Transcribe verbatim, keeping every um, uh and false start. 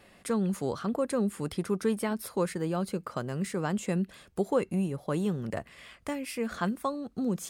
政府韩国政府提出追加措施的要求可能是完全不会予以回应的，但是韩方目前